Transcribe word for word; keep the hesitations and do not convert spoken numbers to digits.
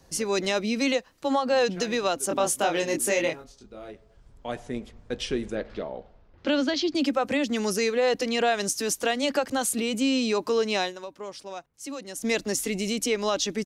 Сегодня объявили, помогают добиваться поставленной цели. Правозащитники по-прежнему заявляют о неравенстве в стране как наследии ее колониального прошлого. Сегодня смертность среди детей младше пяти